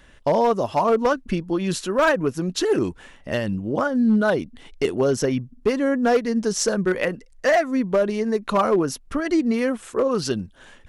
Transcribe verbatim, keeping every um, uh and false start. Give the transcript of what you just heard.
All the hard luck people used to ride with him, too. And one night, it was a bitter night in December, and everybody in the car was pretty near frozen.